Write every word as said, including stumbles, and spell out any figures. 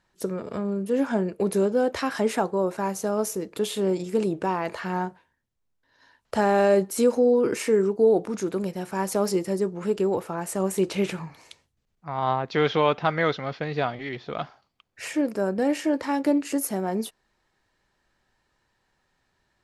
怎么，嗯，就是很，我觉得他很少给我发消息，就是一个礼拜他。他几乎是，如果我不主动给他发消息，他就不会给我发消息这种。啊，就是说他没有什么分享欲是吧？是的，但是他跟之前完全。